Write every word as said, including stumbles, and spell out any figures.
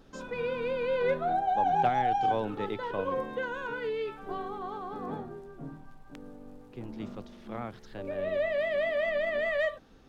Want daar droomde ik van. Kindlief, wat vraagt gij mij?